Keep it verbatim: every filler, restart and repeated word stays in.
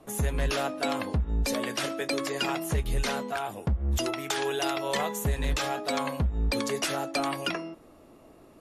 से मैं लाता हूँ, चल घर पे तुझे हाथ से खिलाता हूँ, जो भी बोला वो हक से निभाता हूँ, तुझे चाहता हूँ।